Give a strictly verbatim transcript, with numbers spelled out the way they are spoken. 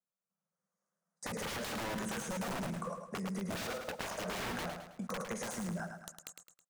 Se trata de un proceso económico de integridad, pasta blanca y corteza similar.